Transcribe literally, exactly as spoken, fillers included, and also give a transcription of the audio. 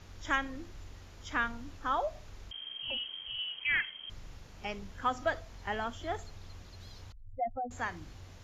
Chan Chang Hao and Cuthbert Aloysius Stephenson.